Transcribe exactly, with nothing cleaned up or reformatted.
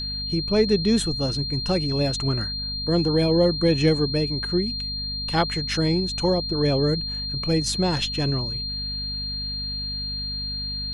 He played the deuce with us in Kentucky last winter, burned the railroad bridge over Bacon Creek, captured trains, tore up the railroad, and played smash generally.